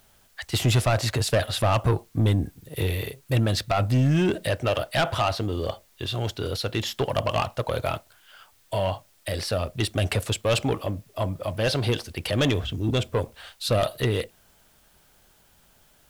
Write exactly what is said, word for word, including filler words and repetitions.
Det synes jeg faktisk er svært at svare på, men, øh, men man skal bare vide, at når der er pressemøder sådan nogle steder, så er det et stort apparat, der går i gang. Og altså, hvis man kan få spørgsmål om, om, om hvad som helst, og det kan man jo som udgangspunkt, så øh,